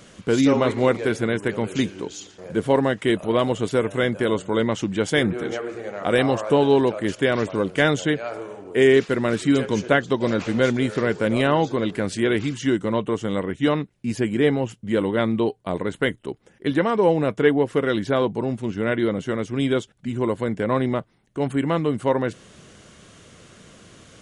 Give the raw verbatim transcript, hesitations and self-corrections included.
pedir más muertes en este conflicto, de forma que podamos hacer frente a los problemas subyacentes. Haremos todo lo que esté a nuestro alcance. He permanecido en contacto con el primer ministro Netanyahu, con el canciller egipcio y con otros en la región, y seguiremos dialogando al respecto. El llamado a una tregua fue realizado por un funcionario de Naciones Unidas, dijo la fuente anónima, confirmando informes